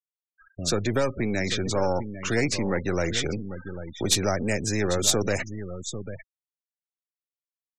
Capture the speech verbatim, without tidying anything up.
So developing nations are creating regulation, which is like net zero, so they